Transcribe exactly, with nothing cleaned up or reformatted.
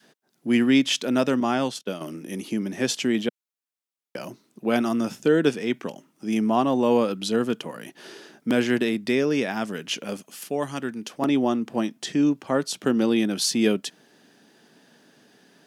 We reached another milestone in human history just ago, when on the third of April, the Mauna Loa Observatory measured a daily average of four hundred twenty-one point two parts per million of C O two.